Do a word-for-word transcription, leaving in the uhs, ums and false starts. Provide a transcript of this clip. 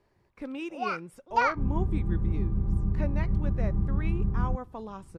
comedians, or movie reviews. Connect with that three-hour philosophy.